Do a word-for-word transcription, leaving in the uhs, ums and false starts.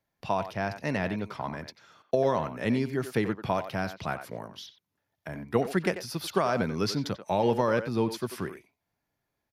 podcast and adding a comment, or on any of your favorite podcast platforms. And don't forget to subscribe and listen to all of our episodes for free.